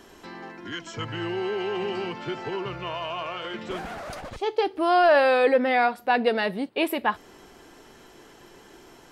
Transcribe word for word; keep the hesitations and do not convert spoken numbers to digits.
It's a beautiful night. C'était pas euh, le meilleur SPAC de ma vie, et c'est parti.